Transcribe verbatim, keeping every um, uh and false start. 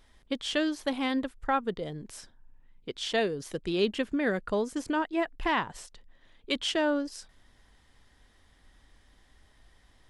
It shows the hand of Providence. It shows that the age of miracles is not yet past. It shows...